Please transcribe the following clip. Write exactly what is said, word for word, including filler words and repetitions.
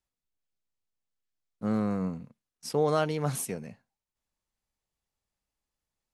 うん。そうなりますよね。